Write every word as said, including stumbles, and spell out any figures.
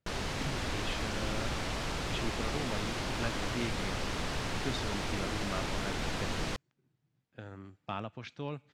És, és amikor a római levél végén köszönti a Rómában levőket Pál apostol,